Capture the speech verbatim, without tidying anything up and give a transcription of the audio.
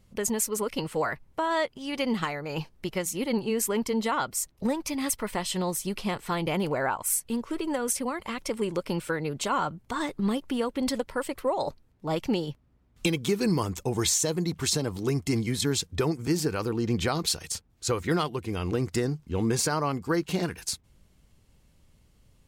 business was looking for. But you didn't hire me because you didn't use LinkedIn Jobs. LinkedIn has professionals you can't find anywhere else, including those who aren't actively looking for a new job, but might be open to the perfect role, like me. In a given month, over seventy percent of LinkedIn users don't visit other leading job sites. So if you're not looking on LinkedIn, you'll miss out on great candidates.